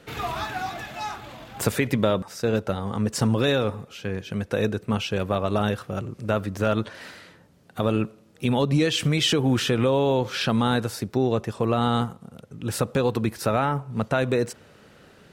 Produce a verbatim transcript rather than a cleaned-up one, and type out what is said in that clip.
צפיתי בסרט המצמרר ש, שמתעד את מה שעבר עלייך ועל דוד ז"ל, אבל אם עוד יש מישהו שלא שמע את הסיפור, את יכולה לספר אותו בקצרה? מתי בעצם